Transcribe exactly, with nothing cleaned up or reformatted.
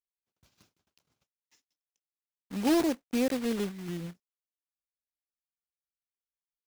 город первой любви